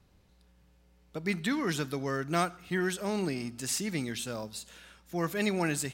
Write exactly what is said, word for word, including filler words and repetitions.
But be doers of the word, not hearers only, deceiving yourselves. For if anyone is a